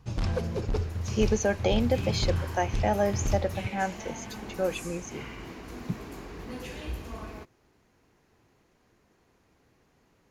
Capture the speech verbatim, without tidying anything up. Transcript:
He was ordained a bishop by fellow sedevacantist George Musey.